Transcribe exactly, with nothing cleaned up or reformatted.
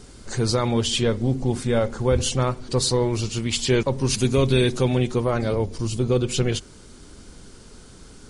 Zamość, jak Łuków, jak Łęczna, to są rzeczywiście oprócz wygody komunikowania, oprócz wygody przemieszczania,